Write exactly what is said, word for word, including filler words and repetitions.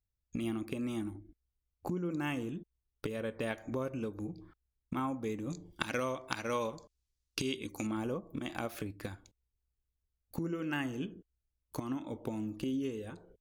nino ki nino. Kulu Nail pire tek bot lobo ma obedo aro aro ki i kumalo me Afrika. Kulu Nail kono opong ki yeya